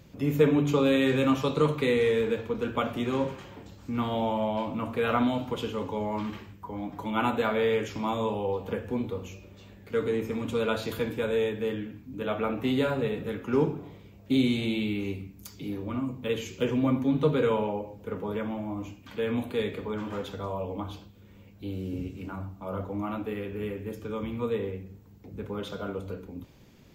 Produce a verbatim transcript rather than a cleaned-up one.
Dice mucho de, de nosotros que después del partido no, nos quedáramos pues eso, con, con, con ganas de haber sumado tres puntos. Creo que dice mucho de la exigencia de, de, de la plantilla, de, del club y, y bueno, es, es un buen punto, pero, pero podríamos, creemos que, que podríamos haber sacado algo más. Y, y nada, ahora con ganas de, de, de este domingo de, de poder sacar los tres puntos.